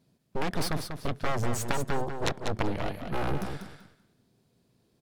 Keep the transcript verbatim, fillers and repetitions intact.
Microsoft propose een stempel op OpenAI.